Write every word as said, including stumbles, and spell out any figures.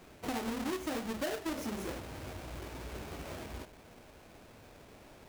Follow the surgical procedure.